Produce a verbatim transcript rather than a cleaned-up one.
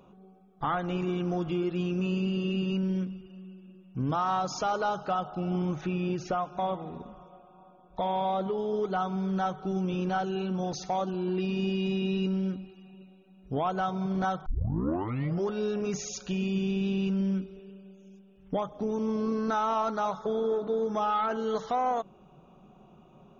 عن المجرمين ما سلككم في سقر قالوا لم نك من المصلين ولم نطعم المسكين وكنا نخوض مع الخائضين